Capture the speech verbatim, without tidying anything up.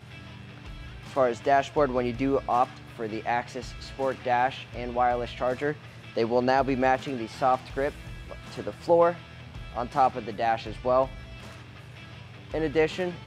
As far as dashboard, when you do opt for the Axis Sport Dash and wireless charger, they will now be matching the soft grip to the floor on top of the dash as well. In addition,